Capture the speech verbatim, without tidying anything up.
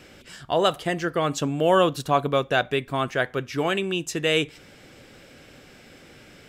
I'll have Kendrick on tomorrow to talk about that big contract, but joining me today